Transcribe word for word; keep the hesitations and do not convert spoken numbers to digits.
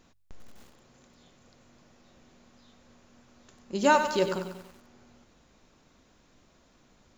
я аптека